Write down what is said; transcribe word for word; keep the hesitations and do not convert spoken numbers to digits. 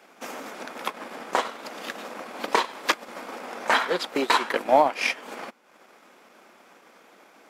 This piece you can wash.